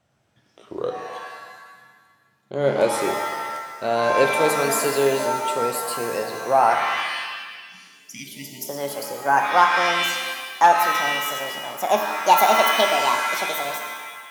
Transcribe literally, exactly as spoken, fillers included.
Correct. Alright, let's see. Uh, if choice one is scissors and choice two is rock. So if choice one is scissors, choice two is rock. Rock wins. Oh, two, ten, scissors, and so if, yeah, so if it's paper, yeah, it should be scissors.